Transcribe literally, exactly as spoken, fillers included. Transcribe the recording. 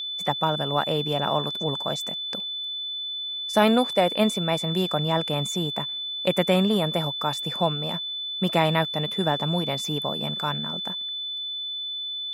Sitä palvelua ei vielä ollut ulkoistettu. Sain nuhteet ensimmäisen viikon jälkeen siitä, että tein liian tehokkaasti hommia, mikä ei näyttänyt hyvältä muiden siivoojien kannalta.